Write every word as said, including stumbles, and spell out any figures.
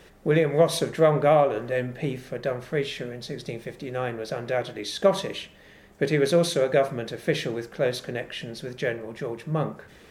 William Ross of Drumgarland, M P for Dumfriesshire in sixteen fifty-nine, was undoubtedly Scottish, but he was also a government official with close connections with General George Monk.